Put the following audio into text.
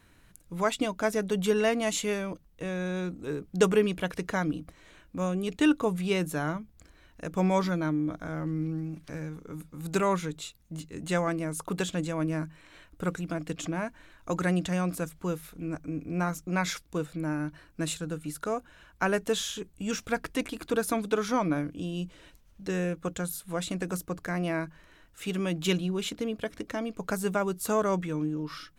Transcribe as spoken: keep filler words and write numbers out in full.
właśnie okazja do dzielenia się y, y, dobrymi praktykami, bo nie tylko wiedza pomoże nam um, wdrożyć działania, skuteczne działania proklimatyczne, ograniczające wpływ na, na, nasz wpływ na, na środowisko, ale też już praktyki, które są wdrożone i y, podczas właśnie tego spotkania firmy dzieliły się tymi praktykami, pokazywały, co robią już